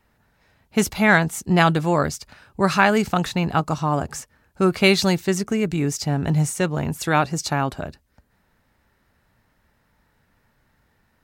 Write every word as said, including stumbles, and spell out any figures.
His parents, now divorced, were highly functioning alcoholics who occasionally physically abused him and his siblings throughout his childhood.